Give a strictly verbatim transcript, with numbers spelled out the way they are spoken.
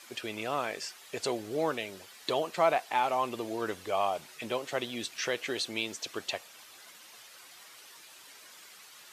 between the eyes. It's a warning. Don't try to add on to the word of God, and don't try to use treacherous means to protect